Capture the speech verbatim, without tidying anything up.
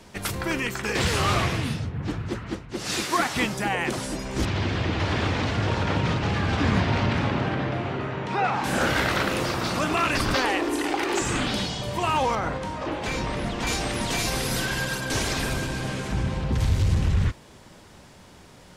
Finish this! Bracken dance! Clematis dance! Flower!